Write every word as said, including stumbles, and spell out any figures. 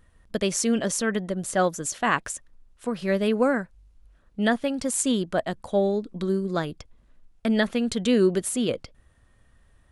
But they soon asserted themselves as facts, for here they were. Nothing to see but a cold blue light, and nothing to do but see it.